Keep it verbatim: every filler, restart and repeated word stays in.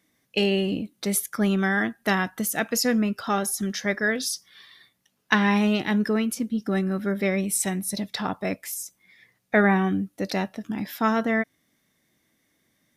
a disclaimer that this episode may cause some triggers. I am going to be going over very sensitive topics around the death of my father.